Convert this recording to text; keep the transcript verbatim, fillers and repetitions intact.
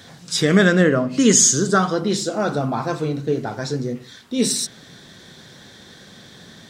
前面的内容，第十章和第十二章马太福音可以打开圣经。第十